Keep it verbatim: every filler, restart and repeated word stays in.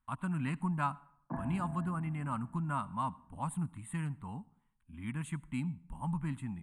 అతను లేకుండా పని అవ్వదు అని నేను అనుకున్న మా బాస్ను తీసేయడంతో లీడర్షిప్ టీం బాంబు పేల్చింది.